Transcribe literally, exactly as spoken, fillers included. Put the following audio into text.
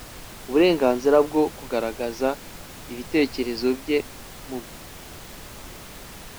uburenganzira bwo kugaragaza ibitekerezo bye mu